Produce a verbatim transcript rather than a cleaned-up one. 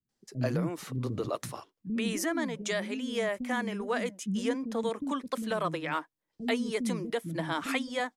العنف ضد الأطفال. بزمن الجاهلية كان الوأد ينتظر كل طفلة رضيعة أن يتم دفنها حية